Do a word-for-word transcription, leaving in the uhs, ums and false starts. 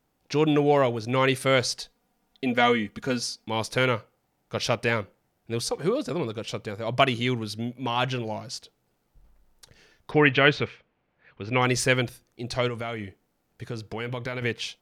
Jordan Nwora was ninety-first in value because Miles Turner got shut down. And there was some, who was the other one that got shut down? Oh, Buddy Hield was marginalised. Corey Joseph was ninety-seventh in total value because Bojan Bogdanovic